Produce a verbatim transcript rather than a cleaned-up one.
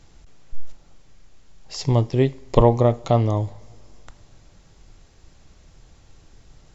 смотреть програ канал